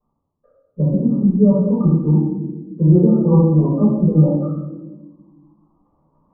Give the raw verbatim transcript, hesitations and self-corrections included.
La petite rivière Okoto se déverse d'environ un kilomètre.